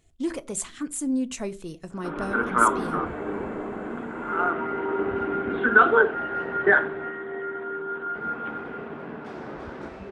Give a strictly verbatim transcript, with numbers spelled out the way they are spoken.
Look at this handsome new trophy of my bow and spear. Uh, Mister Douglas? Yeah.